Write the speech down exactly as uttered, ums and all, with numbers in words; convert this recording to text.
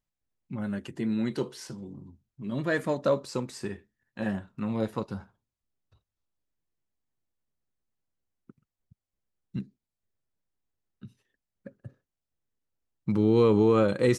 Mano, aqui tem muita opção. Não vai faltar opção pra você. É, não vai faltar. Boa, boa. É